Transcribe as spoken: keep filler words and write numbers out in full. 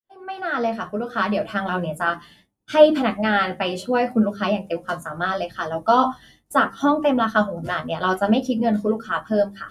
ไม่ไม่นานเลยค่ะคุณลูกค้าเดี๋ยวทางเราเนี่ยจะให้พนักงานไปช่วยคุณลูกค้าอย่างเต็มความสามารถเลยค่ะแล้วก็จากห้องเต็มราคาหกหมื่นบาทเนี่ยเราจะไม่คิดเงินคุณลูกค้าเพิ่มค่ะ